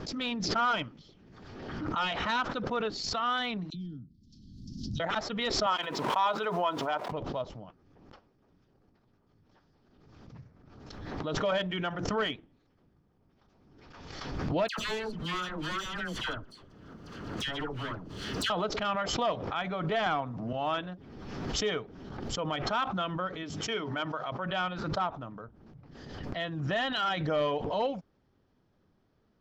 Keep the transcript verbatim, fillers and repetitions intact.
This means times. I have to put a sign here. There has to be a sign. It's a positive one, so I have to put plus one. Let's go ahead and do number three. What is my y-intercept? Now let's count our slope. I go down one, two. So my top number is two. Remember, up or down is the top number. And then I go over